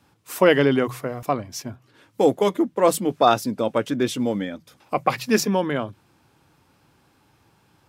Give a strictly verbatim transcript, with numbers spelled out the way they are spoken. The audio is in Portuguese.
foi a Galileu que foi à falência. Bom, qual que é o próximo passo, então, a partir deste momento? A partir desse momento,